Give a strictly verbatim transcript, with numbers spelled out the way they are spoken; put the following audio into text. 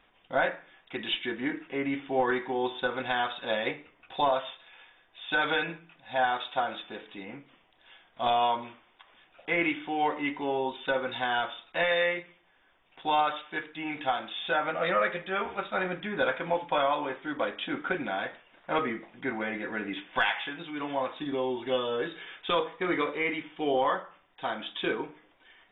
All right, could distribute eighty-four equals seven halves A plus seven halves times fifteen. Um, eighty-four equals seven halves A plus fifteen times seven. Oh, you know what I could do? Let's not even do that. I could multiply all the way through by two, couldn't I? That would be a good way to get rid of these fractions. We don't want to see those guys. So here we go, eighty-four times two